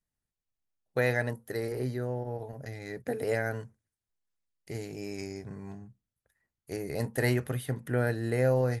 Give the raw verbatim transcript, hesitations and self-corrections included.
juegan entre ellos, eh, pelean. eh, eh, Entre ellos, por ejemplo, el Leo